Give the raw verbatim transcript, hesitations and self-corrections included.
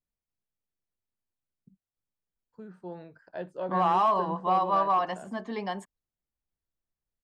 Prüfung als Organistin Wow, wow, wow, wow. Das ist vorbereitet natürlich ein ganz